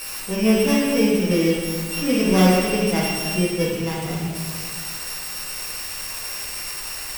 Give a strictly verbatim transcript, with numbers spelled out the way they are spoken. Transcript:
When you're attempting to do, please avoid the test of your good method.